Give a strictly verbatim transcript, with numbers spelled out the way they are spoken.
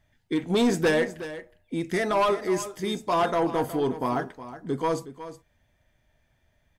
It means that ethanol is three part out of four part because